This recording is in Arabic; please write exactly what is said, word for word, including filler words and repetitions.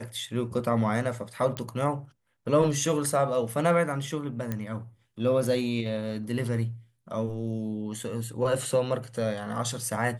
تشتري له قطعة معينة، فبتحاول تقنعه. اللي هو مش شغل صعب أوي، فأنا أبعد عن الشغل البدني أوي، اللي هو زي دليفري، أو س- س- واقف في سوبر ماركت يعني عشر ساعات.